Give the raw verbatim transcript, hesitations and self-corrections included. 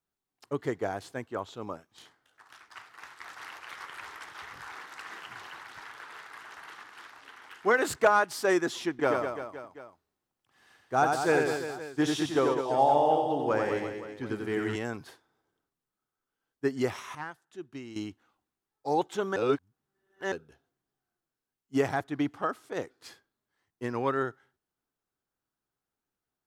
Okay, guys, thank you all so much. Where does God say this should go? go, go, go, go. God, God says, says this should go all the way to the very end. That you have to be ultimate. You have to be perfect in order